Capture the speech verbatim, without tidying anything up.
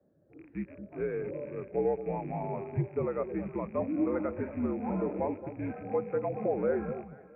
É, coloca uma, cinco delegacias de plantão, delegacia de número quatro, que pode pegar um colégio.